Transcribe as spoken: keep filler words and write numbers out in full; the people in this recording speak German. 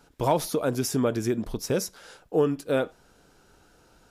brauchst du einen systematisierten Prozess. Und äh,